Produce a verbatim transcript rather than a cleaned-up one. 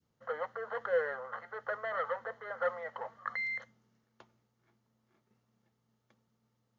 Pues yo pienso que sí está en la razón. ¿Qué piensa, Mieko?